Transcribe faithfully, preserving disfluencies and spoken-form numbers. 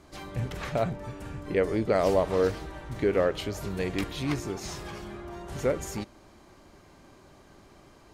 Yeah, but we've got a lot more good archers than they do. Jesus. Is that sea?